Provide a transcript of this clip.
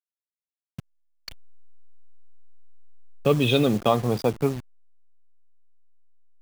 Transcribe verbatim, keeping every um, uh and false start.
Tabii canım kanka, mesela kız